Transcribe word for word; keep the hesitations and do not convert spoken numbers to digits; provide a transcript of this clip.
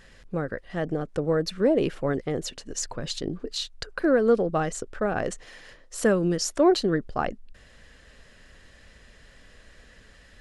Margaret had not the words ready for an answer to this question, which took her a little by surprise, so Miss Thornton replied,